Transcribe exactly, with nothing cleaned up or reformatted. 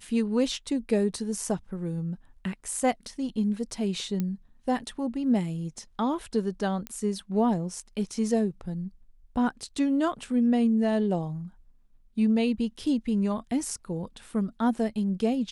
If you wish to go to the supper room, accept the invitation that will be made after the dances whilst it is open, but do not remain there long. You may be keeping your escort from other engagements.